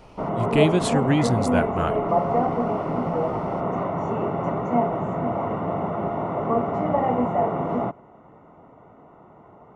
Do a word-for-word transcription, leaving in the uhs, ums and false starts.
You gave us your reasons that night.